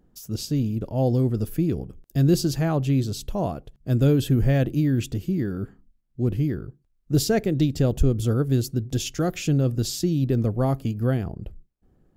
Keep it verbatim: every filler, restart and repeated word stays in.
the seed all over the field. And this is how Jesus taught, and those who had ears to hear would hear. The second detail to observe is the destruction of the seed in the rocky ground.